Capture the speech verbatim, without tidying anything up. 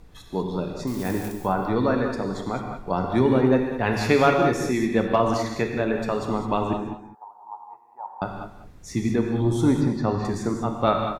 futbolcular için. Yani Guardiola ile çalışmak, Guardiola ile yani şey vardır ya C V'de bazı şirketlerle çalışmak, bazı C V'de bulunsun için çalışırsın. Hatta